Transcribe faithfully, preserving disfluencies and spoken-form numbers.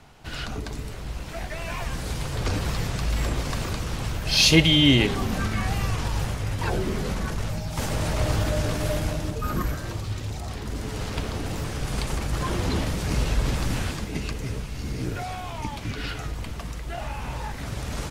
Shitty.